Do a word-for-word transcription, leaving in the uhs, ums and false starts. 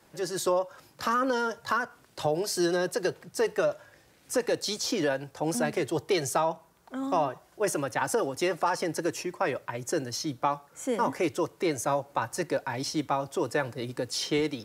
就是说它呢，它同时呢，这个这个这个机器人同时还可以做电烧。嗯、哦，为什么？假设我今天发现这个区块有癌症的细胞，是，那我可以做电烧，把这个癌细胞做这样的一个切离。